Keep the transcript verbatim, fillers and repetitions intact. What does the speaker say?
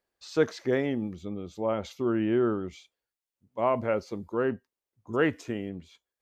six games in his last three years. Bob had some great, great teams.